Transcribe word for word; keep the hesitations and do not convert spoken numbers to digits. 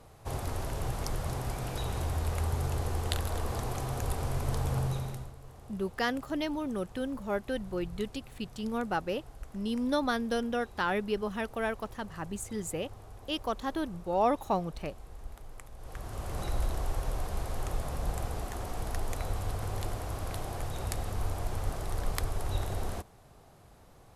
দোকানখনে মোৰ নতুন ঘৰটোত বৈদ্যুতিক ফিটিঙৰ বাবে নিম্ন মানদণ্ডৰ তাঁৰ ব্যৱহাৰ কৰাৰ কথা ভাবিছিল যে এই কথাটোত বৰ খং উঠে।